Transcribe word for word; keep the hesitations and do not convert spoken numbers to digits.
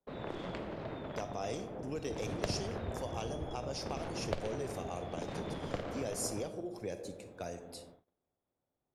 Dabei wurde englische, vor allem aber spanische Wolle verarbeitet, die als sehr hochwertig galt.